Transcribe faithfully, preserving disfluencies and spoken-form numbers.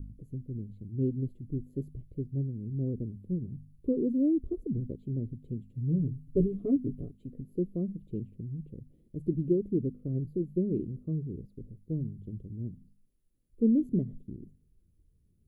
This information made Mister Booth suspect his memory more than the former, for it was very possible that she might have changed her name, but he hardly thought she could so far have changed her nature as to be guilty of a crime so very incongruous with her former gentle manners. For Miss Matthews